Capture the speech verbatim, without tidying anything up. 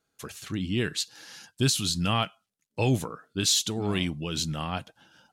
for three years. This was not over. This story was not